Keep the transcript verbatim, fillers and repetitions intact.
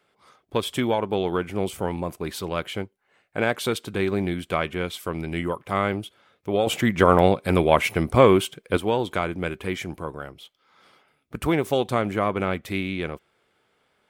plus two Audible originals from a monthly selection, and access to daily news digests from the New York Times, the Wall Street Journal, and the Washington Post, as well as guided meditation programs. Between a full-time job in I T and a